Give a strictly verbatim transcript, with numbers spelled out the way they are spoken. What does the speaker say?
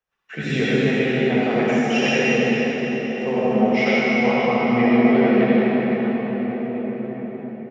Plusieurs inégalités apparaissent chaque année, formant chaque mois un numéro de l'année en cours.